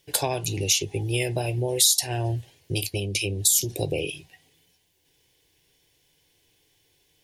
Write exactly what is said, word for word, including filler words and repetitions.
A car dealership in nearby Morristown nicknamed him Super Babe.